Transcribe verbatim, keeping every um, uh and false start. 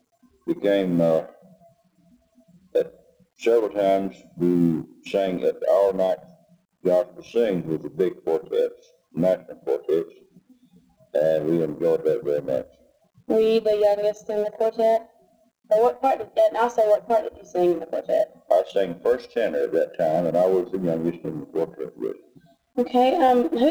became uh, at several times we sang at the all night gospel sing with the big quartets, national quartets, and we enjoyed that very much. Were you the youngest in the quartet? Or what part did, and also what part did you sing in the quartet? I sang first tenor at that time, and I was the youngest in the quartet with. Okay, um, who